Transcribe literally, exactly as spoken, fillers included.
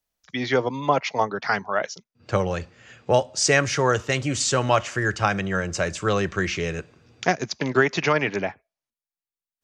because you have a much longer time horizon. Totally. Well, Sam Shore, thank you so much for your time and your insights. Really appreciate it. Yeah, it's been great to join you today.